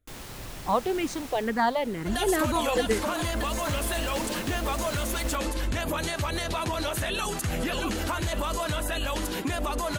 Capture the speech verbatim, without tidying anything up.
Automation பண்ணதால நிறைய லாபம் வருது.